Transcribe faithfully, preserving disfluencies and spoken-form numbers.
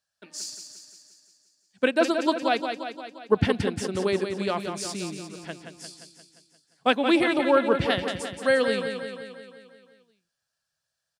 But it doesn't look like repentance in the way that we often see repentance. Like when we hear the word repent, rarely